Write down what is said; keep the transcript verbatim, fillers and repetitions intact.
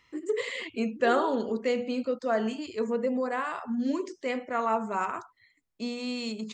Então, o tempinho que eu tô ali, eu vou demorar muito tempo pra lavar e,